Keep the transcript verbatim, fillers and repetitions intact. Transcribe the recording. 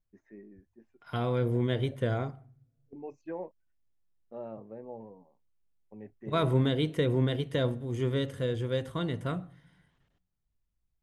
C'est c'est ce Ah ouais, vous méritez, hein? émotion. Ah, vraiment, on Ouais, vous était. méritez, vous méritez. Vous- Je vais être, je vais être honnête, hein?